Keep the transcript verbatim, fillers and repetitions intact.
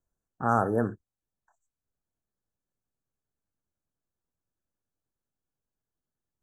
Ah, bien.